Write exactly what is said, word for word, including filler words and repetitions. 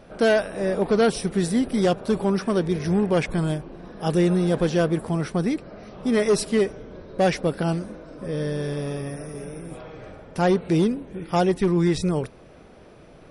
Hatta e, o kadar sürpriz değil ki yaptığı konuşma da bir Cumhurbaşkanı adayının yapacağı bir konuşma değil. Yine eski Başbakan e, Tayyip Bey'in haleti ruhiyesini ortaya